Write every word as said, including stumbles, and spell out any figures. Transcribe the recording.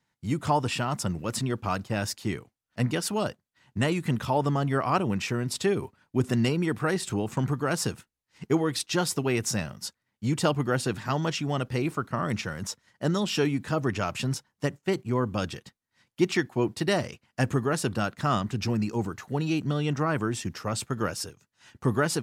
You call the shots on what's in your podcast queue. And guess what? Now you can call them on your auto insurance too with the Name Your Price tool from Progressive. It works just the way it sounds. You tell Progressive how much you want to pay for car insurance, and they'll show you coverage options that fit your budget. Get your quote today at Progressive dot com to join the over twenty-eight million drivers who trust Progressive. Progressive